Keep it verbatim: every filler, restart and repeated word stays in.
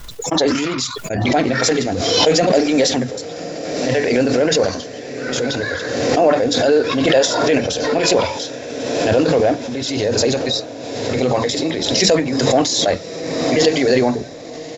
Fonts are usually uh, defined in a percentage manner. For example, I'll give yes one hundred percent. And I try to again the program, let's see what happens. It's one hundred percent. Now what happens, I'll make it as three hundred percent. Now let's see what happens. When I run the program, you see here the size of this particular context is increased. This is how you give the font style. It is up to you whether you want to